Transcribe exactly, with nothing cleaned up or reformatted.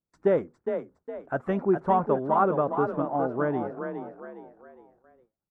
State. I think we've talked a lot about this one already.